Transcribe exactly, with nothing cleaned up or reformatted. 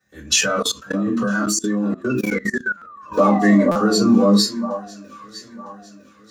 In Shadow's opinion, perhaps the only good thing about being in prison was